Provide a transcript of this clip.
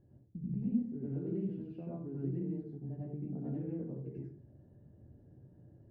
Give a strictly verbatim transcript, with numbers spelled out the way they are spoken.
These revelations shocked Brazilians who had been unaware of its